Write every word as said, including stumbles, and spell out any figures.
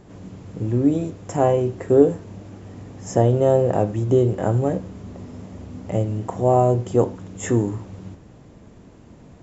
Liu Thai Ker, Zainal Abidin Ahmad and Kwa Geok Choo